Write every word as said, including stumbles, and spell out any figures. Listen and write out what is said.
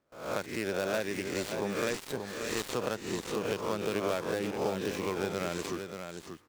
a partire dall'area di crisi complessa e soprattutto per quanto riguarda il ponte ciclopedonale sul